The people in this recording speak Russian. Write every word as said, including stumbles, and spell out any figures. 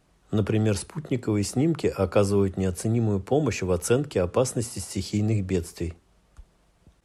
Например, спутниковые снимки оказывают неоценимую помощь в оценке опасности стихийных бедствий.